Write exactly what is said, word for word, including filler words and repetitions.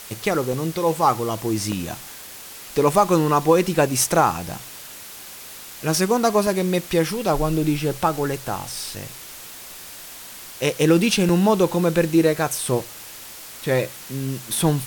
È chiaro che non te lo fa con la poesia, te lo fa con una poetica di strada. La seconda cosa che mi è piaciuta quando dice pago le tasse, e, e lo dice in un modo come per dire cazzo, cioè son,